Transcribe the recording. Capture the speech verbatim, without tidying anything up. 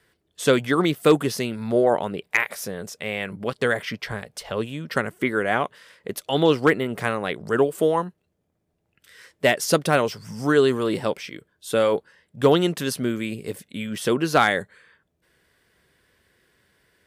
So you're going to be focusing more on the accents and what they're actually trying to tell you, trying to figure it out. It's almost written in kind of like riddle form. That subtitles really, really helps you. So going into this movie, if you so desire,